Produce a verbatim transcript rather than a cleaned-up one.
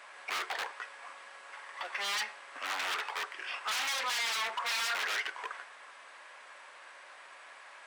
Or a cork. Okay. I don't know what a cork is. I made my own cork. What is the cork?